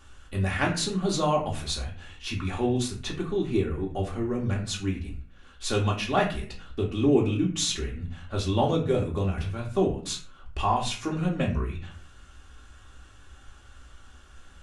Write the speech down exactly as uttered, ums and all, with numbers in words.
In the handsome hussar officer, she beholds the typical hero of her romance reading, so much like it that Lord Lutestring has long ago gone out of her thoughts, passed from her memory,